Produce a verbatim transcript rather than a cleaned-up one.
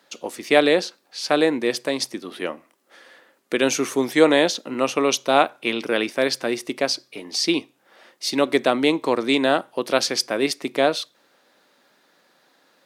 oficiales salen de esta institución. Pero en sus funciones no solo está el realizar estadísticas en sí, sino que también coordina otras estadísticas